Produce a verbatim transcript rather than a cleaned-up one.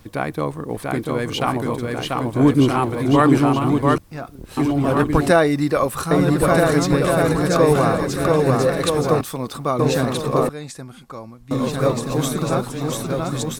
tijd over? Of kunt u even samenvatten even samen hoe het nu gaat met die Barbie? Ja, de partijen die erover gaan, de veiligheidsregio, de exploitant van het gebouw, die zijn tot overeenstemming gekomen. Wie is welke kosten